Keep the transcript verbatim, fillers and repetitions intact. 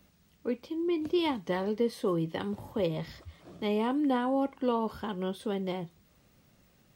Wyt ti'n mynd i adael dy swydd am chwech neu am naw o'r gloch ar nos Wener?